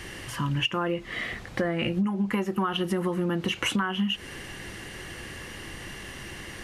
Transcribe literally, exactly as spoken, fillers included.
na história, que tem, não quer dizer que não haja desenvolvimento das personagens.